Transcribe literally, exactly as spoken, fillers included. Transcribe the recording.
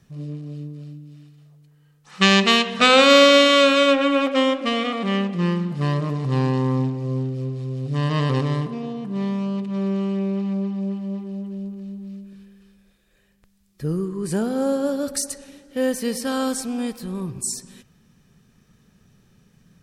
Du sagst, es ist aus mit uns.